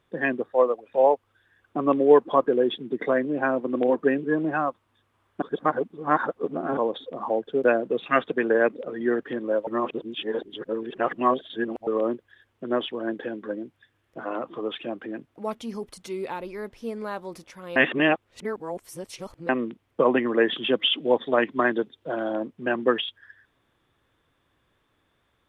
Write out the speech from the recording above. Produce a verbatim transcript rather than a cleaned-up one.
hand, the further we fall. And the more population decline we have and the more brain drain we have, it's not a halt to it. Uh, this has to be led at a European level. Around, and that's what I intend bringing uh, for this campaign. What do you hope to do at a European level to try and... and building relationships with like-minded uh, members